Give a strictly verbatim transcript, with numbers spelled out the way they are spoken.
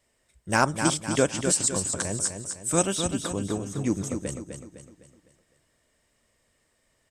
Namentlich die Deutsche Business-Konferenz förderte die Gründung von Jugendverbänden.